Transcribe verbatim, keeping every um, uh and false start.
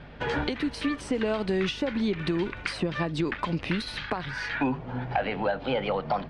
Et tout de suite, c'est l'heure de Chablis Hebdo sur Radio Campus Paris. Où avez-vous appris à dire autant de